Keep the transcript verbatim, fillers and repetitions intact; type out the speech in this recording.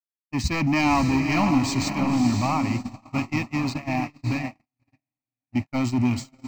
They said now the illness is still in your body, but it is at bay because of this